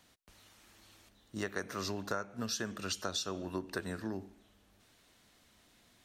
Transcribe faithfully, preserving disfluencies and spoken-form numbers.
I aquest resultat no sempre està segur d'obtenir-lo.